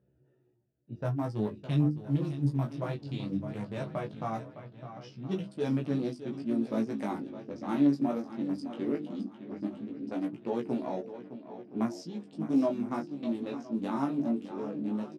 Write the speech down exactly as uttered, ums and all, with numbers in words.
Ich sage mal so, ich kenne mindestens mal zwei Themen, wo der Wertbeitrag schwierig zu ermitteln ist, beziehungsweise gar nicht. Das eine ist mal das Thema Security, was natürlich in seiner Bedeutung auch massiv zugenommen hat in den letzten Jahren und äh, in den letzten